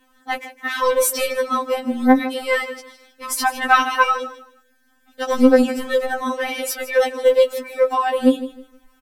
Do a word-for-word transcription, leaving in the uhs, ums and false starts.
Like how to stay in the moment from the end. It was talking about how the only way you can live in the moment is when you're like living through your body.